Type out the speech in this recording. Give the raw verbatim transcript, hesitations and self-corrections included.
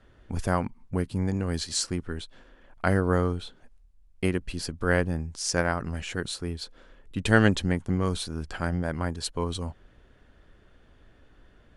Without waking the noisy sleepers, I arose, ate a piece of bread, and set out in my shirt sleeves, determined to make the most of the time at my disposal.